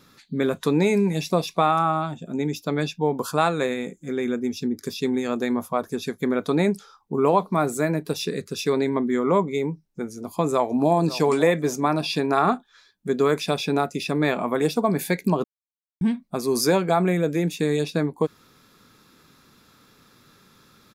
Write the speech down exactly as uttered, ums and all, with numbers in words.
מלטונין יש לו השפעה, אני משתמש בו בכלל לילדים שמתקשים להירדם עם הפרעת קשב, כי מלטונין הוא לא רק מאזן את, הש... את השעונים הביולוגיים, זה נכון, זה ההורמון זה שעולה הורמון. בזמן השינה, ודואג שהשינה תישמר, אבל יש לו גם אפקט מרדים, mm-hmm. אז הוא עוזר גם לילדים שיש להם